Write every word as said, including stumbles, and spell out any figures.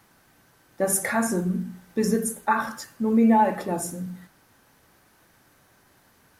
Das Kasem besitzt acht Nominalklassen.